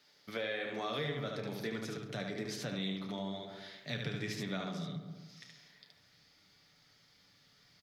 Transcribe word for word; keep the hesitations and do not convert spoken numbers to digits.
ומוארים, ואתם עובדים אצל תאגידים שטניים כמו אפל, דיסני ואמזון.